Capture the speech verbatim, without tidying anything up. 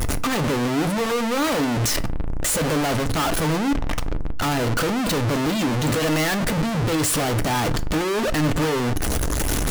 "I believe you're right," said the lover thoughtfully. "I couldn't have believed that a man could be base like that, through and through.